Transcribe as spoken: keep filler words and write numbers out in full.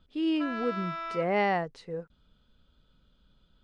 He wouldn't dare to.